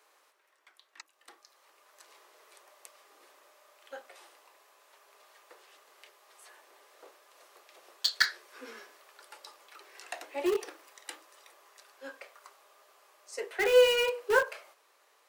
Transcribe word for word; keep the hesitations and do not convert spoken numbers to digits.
Look. Ready? Look. Is it pretty? Look.